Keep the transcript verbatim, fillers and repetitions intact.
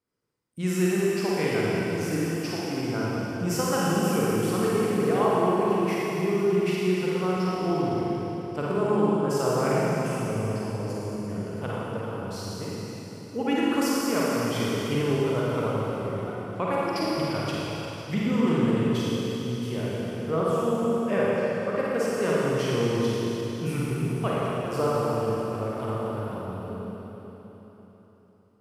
İzledim, çok eğlendim. İzledim, çok eğlendim. İnsanlar bunu söylüyor. Sana gelip ya orada geçti, burada geçti diye takılan çok olmuyor. Takılan oldu. Mesela vergi konusunda ben çok fazla bilmiyorum. Karanlıkta kalmasın diye. O benim kasıtlı yaptığım şey. Beni o kadar karanlıkta koyuyor. Fakat bu çok dikkat çekiyor. Videonun önüne geçti. İki yer. Rahatsız oldum. Evet. Fakat kasıtlı yaptığım şey olduğu için üzüldüm. Hayır. Zaten